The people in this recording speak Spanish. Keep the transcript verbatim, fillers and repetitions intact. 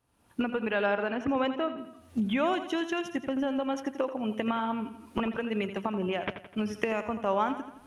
No, pues mira, la verdad en ese momento yo, yo, yo estoy pensando más que todo como un tema, un emprendimiento familiar. No sé si te había contado antes,